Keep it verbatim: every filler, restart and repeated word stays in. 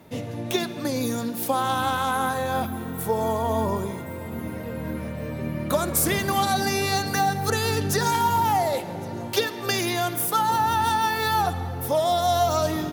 Keep me on fire for you. Continually and every day. Keep me on fire for you.